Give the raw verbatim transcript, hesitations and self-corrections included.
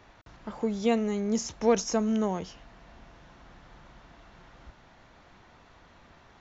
охуенная не спорь со мной